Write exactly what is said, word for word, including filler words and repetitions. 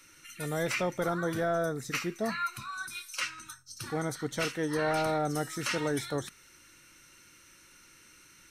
Bueno, ahí está operando ya el circuito. Pueden escuchar que ya no existe la distorsión.